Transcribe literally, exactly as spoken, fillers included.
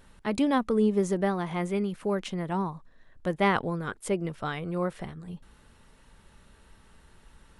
I do not believe Isabella has any fortune at all, but that will not signify in your family.